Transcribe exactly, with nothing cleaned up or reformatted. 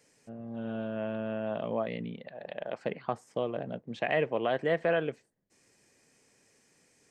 آآ هو يعني آآ فريق حصّالة أنا مش عارف والله هتلاقيها الفرقة اللي ف